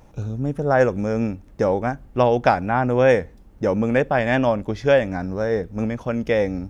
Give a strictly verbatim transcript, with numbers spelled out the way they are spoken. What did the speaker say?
เออไม่เป็นไรหรอกมึงเดี๋ยวนะรอโอกาสหน้าด้วยเดี๋ยวมึงได้ไปแน่นอนกูเชื่ออย่างนั้นเว้ยมึงเป็นคนเก่ง